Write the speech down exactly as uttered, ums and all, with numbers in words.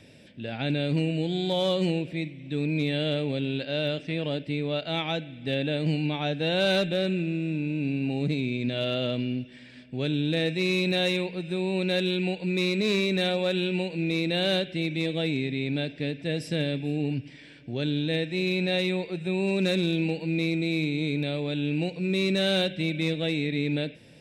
لعنهم الله في الدنيا والآخرة وأعد لهم عذابا مهينا والذين يؤذون المؤمنين والمؤمنات بغير ما اكتسبوا والذين يؤذون المؤمنين والمؤمنات بغير ما